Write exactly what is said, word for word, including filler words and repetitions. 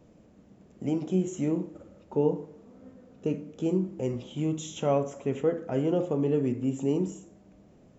Lim Kay Siu Ko Teck Kin and Hugh Charles Clifford are you not familiar with these names